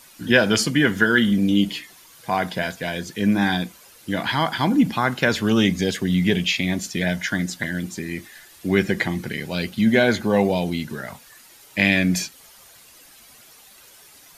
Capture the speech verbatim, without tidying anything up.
Yeah, this will be a very unique podcast, guys, in that, you know, how, how many podcasts really exist where you get a chance to have transparency with a company? Like, you guys grow while we grow. And